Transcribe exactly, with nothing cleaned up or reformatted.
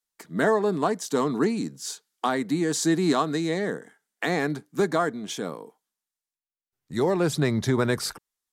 Marilyn Lightstone reads, Idea City on the Air, and The Garden Show. You're listening to an exclusive